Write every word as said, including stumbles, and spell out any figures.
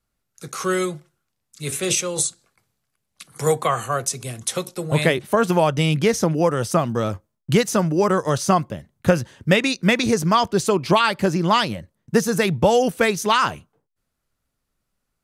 the crew, the officials, broke our hearts again, took the win. Okay, first of all, Dean, get some water or something, bro. Get some water or something. Because maybe, maybe his mouth is so dry because he's lying. This is a bold-faced lie.